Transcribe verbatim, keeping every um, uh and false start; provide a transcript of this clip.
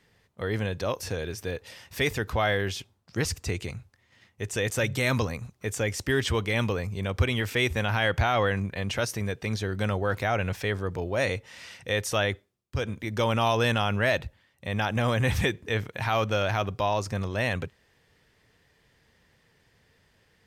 or even adulthood is that faith requires risk taking. It's it's like gambling. It's like spiritual gambling, you know, putting your faith in a higher power and, and trusting that things are going to work out in a favorable way. It's like putting going all in on red and not knowing if it, if how the how the ball is going to land. But